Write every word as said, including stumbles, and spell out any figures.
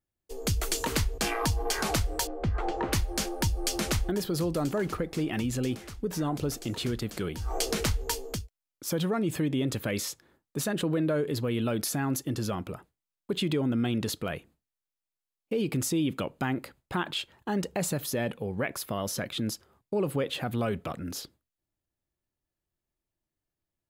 And this was all done very quickly and easily with Xampl's intuitive G U I. So to run you through the interface, the central window is where you load sounds into Xampler, which you do on the main display. Here you can see you've got bank, patch, and S F Z or rex file sections, all of which have load buttons.